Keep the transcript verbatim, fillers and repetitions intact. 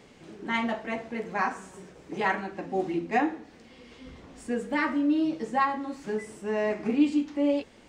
Най-напред пред вас, вярната публика, създадени заедно с грижите